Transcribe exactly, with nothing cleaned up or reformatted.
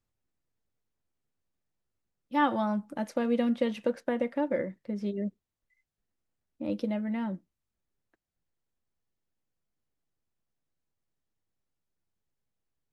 Yeah, well, that's why we don't judge books by their cover, because you, yeah, you can never know.